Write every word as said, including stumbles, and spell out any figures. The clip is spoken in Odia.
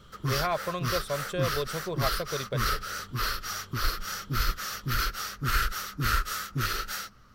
ଏହା ଆପଣଙ୍କ ସଞ୍ଚୟ ବୋଝକୁ ହ୍ରାସ କରିପାରିବ।